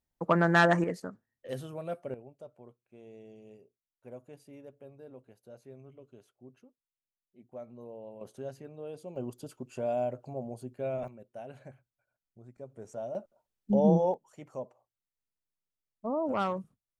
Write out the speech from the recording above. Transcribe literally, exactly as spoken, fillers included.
O cuando nadas y eso. Eso es buena pregunta porque creo que sí depende de lo que esté haciendo, es lo que escucho. Y cuando estoy haciendo eso, me gusta escuchar como música metal, música pesada, Ujú. o hip hop Oh, también. wow.